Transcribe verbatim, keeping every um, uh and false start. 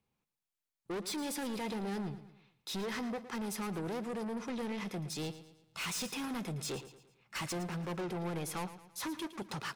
오 층에서 일하려면 길 한복판에서 노래 부르는 훈련을 하든지 다시 태어나든지 갖은 방법을 동원해서 성격부터 바꾸고